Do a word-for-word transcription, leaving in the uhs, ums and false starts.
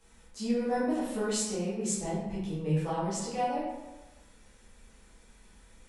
Do you remember the first day we spent picking Mayflowers together?